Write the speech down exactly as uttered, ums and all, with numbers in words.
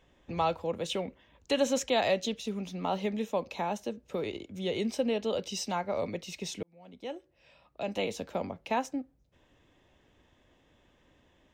en meget kort version. Det, der så sker, er, at Gypsy, hun sådan meget hemmelig får en kæreste på, via internettet, og de snakker om, at de skal slå moren ihjel. Og en dag så kommer kæresten